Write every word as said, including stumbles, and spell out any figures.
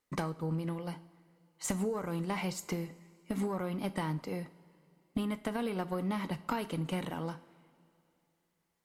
antautuu minulle. Se vuoroin lähestyy ja vuoroin etääntyy, niin että välillä voin nähdä kaiken kerralla.